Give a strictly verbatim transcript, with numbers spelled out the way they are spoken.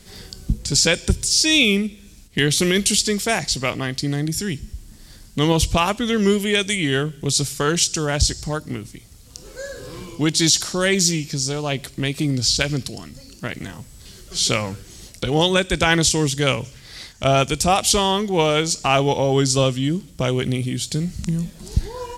To set the scene, here are some interesting facts about nineteen ninety-three. The most popular movie of the year was the first Jurassic Park movie, which is crazy because they're like making the seventh one right now. So they won't let the dinosaurs go. Uh, the top song was I Will Always Love You by Whitney Houston. You know.